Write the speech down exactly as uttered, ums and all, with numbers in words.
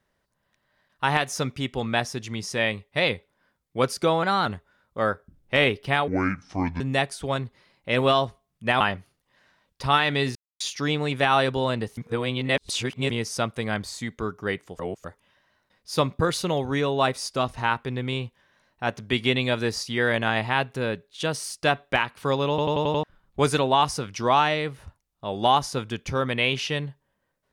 I had some people message me saying, hey, what's going on? Or, hey, can't wait for the next one. And well, now time. Time is extremely valuable, and doing it is something I'm super grateful for. Some personal real life stuff happened to me at the beginning of this year, and I had to just step back for a little. Was it a loss of drive? A loss of determination?